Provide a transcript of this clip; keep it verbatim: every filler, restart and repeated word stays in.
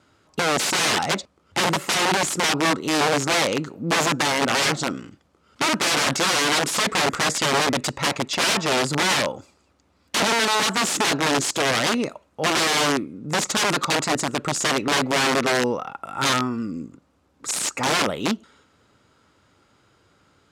inside, and the phone he smuggled in his leg was a banned item. Not a bad idea, and I'm super impressed he remembered to pack a charger as well. And another smuggling story, although this time the contents of the prosthetic leg were a little um, scaly.